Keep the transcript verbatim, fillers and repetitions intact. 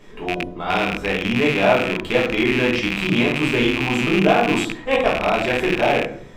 Mas é inegável que a perda de quinhentos veículos blindados é capaz de afetar